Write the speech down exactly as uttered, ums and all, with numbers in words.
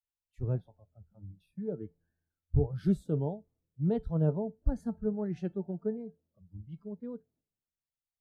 culturels sont en train de travailler dessus avec, pour justement mettre en avant pas simplement les châteaux qu'on connaît, comme le Vicomte et autres,